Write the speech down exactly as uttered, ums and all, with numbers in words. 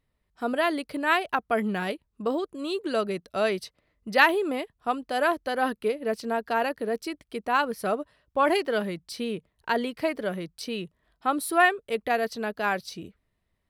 हमरा लिखनाय आ पढ़नाय बहुत नीक लगैत अछि जाहिमे हम तरह तरह के रचनाकारक रचित किताबसब पढ़ैत रहैत छी आ लिखैत रहैत छी, हम स्वयं एकटा रचनाकार छी।